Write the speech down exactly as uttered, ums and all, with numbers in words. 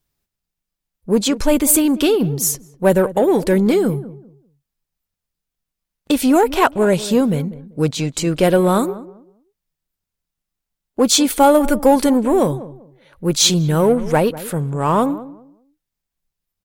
Would you play the same games, whether old or new? If your cat were a human, would you two get along? Would she follow the golden rule? Would she know right from wrong?